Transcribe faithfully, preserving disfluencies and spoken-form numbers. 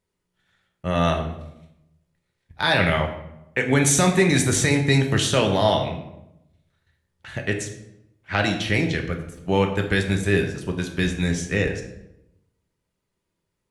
Um, I don't know. When something is the same thing for so long, it's how do you change it? But it's what the business is. It's what this business is.